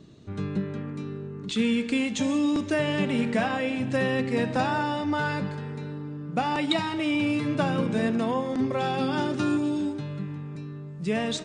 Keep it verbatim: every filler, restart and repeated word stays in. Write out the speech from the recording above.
Txikitzuterik aitek eta amak, baianin dauden ombra du.